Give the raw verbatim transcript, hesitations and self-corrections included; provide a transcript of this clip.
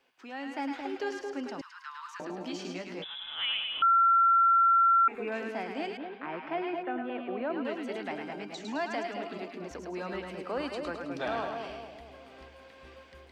구연산 한두 스푼 정도 넣어서 녹이시면 돼요. 구연산은 알칼리성의 오염 물질을 만나면 중화작용을 일으키면서 오염을 제거해 주거든요. 네.